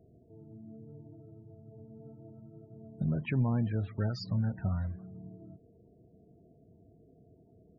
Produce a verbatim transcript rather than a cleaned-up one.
And let your mind just rest on that time.